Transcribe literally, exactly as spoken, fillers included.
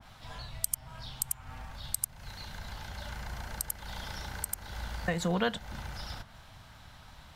It's ordered.